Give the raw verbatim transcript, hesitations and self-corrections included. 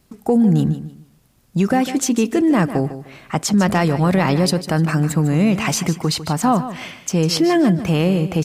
꽁님, 육아휴직이 끝나고 아침마다 영어를 알려줬던 방송을 다시 듣고 싶어서 제 신랑한테 대신